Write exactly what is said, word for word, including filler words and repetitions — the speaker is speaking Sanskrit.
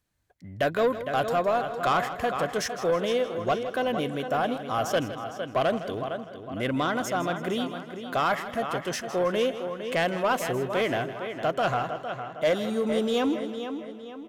डगौट् अथवा काष्ठचतुष्कोणे वल्कलनिर्मितानि आसन्, परन्तु निर्माणसामग्री काष्ठचतुष्कोणे क्यान्वास् रूपेण, ततः एल्यूमिनियम्